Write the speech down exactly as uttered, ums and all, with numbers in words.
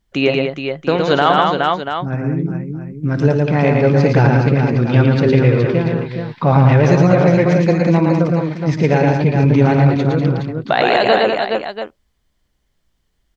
तुम सुनाओ सुनाओ सुनाओ। भाई मतलब क्या एकदम से गाना से किसी दुनिया में चले गए हो क्या? कौन है वैसे तुम्हारा फेवरेट सिंगर का नाम, मतलब जिसके गाना के तुम दीवाने हो चुके हो? भाई अगर अगर अगर